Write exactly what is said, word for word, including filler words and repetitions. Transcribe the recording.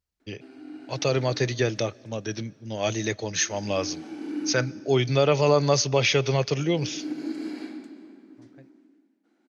E, Atari Materi geldi aklıma, dedim bunu Ali ile konuşmam lazım. Sen oyunlara falan nasıl başladın hatırlıyor musun? Kanka